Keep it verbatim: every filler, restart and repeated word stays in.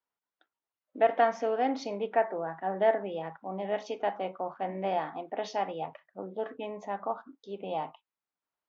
Bertan zeuden sindikatuak, alderdiak, unibertsitateko jendea, enpresariak, kulturgintzako kideak.